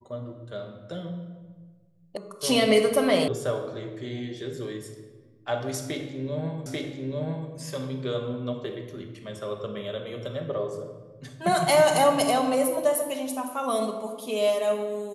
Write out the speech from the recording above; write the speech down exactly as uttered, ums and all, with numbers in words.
Quando cantam. Tinha medo também. Do céu, o clipe, Jesus. A do espelhinho, espelhinho, se eu não me engano, não teve clipe, mas ela também era meio tenebrosa. Não, é, é, o, é o mesmo dessa que a gente tá falando, porque era o